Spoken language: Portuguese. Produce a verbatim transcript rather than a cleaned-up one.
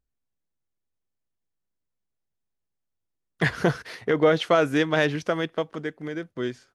Eu gosto de fazer, mas é justamente pra poder comer depois.